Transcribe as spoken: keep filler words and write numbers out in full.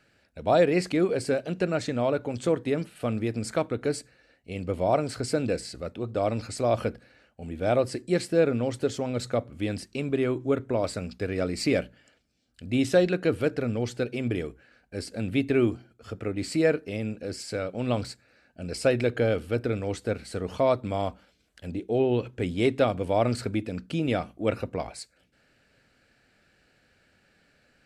Nou, BioRescue is 'n internasionale konsortium van wetenskaplikes en bewaringsgesindes wat ook daarin geslaag het om die wêreld se eerste renosterswangerskap weens embryo-oorplasing te realiseer. Die suidelike wit renoster embryo is in vitro geproduseer en is uh, onlangs in 'n suidelike wit renoster surrogaatma in die Ol Pejeta bewaringsgebied in Kenia oorgeplaas.